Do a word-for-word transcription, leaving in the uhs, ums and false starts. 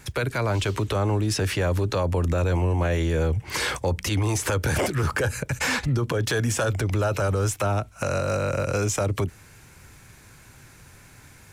Sper ca la începutul anului să fie avut o abordare mult mai uh, optimistă, pentru că după ce li s-a întâmplat anul ăsta uh, s-ar putea